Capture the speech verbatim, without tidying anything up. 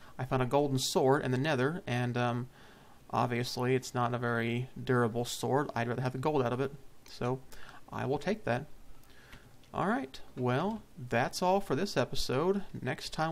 I found a golden sword in the nether, and um, obviously it's not a very durable sword. I'd rather have the gold out of it, so I will take that. Alright, well, that's all for this episode. Next time